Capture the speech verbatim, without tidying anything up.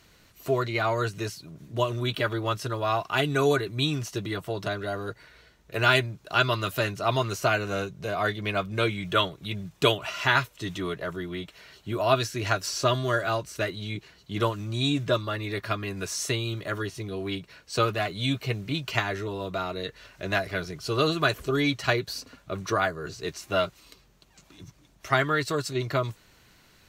forty hours this one week every once in a while. I know what it means to be a full-time driver. And I'm, I'm on the fence. I'm on the side of the, the argument of, no, you don't. You don't have to do it every week. You obviously have somewhere else that you, you don't need the money to come in the same every single week so that you can be casual about it and that kind of thing. So those are my three types of drivers. It's the primary source of income,